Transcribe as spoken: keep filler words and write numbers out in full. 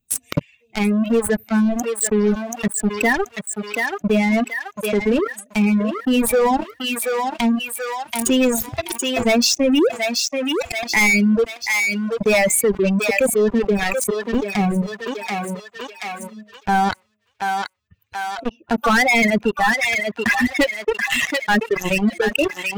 and he is a father to Asuka, Asuka, their siblings, and his own, his own, and his own, and she is, she is Vaishnavi, Vaishnavi, and and their siblings, because both of them are siblings, and and and uh uh. Uh, Afan and Atika and Atika are siblings, okay?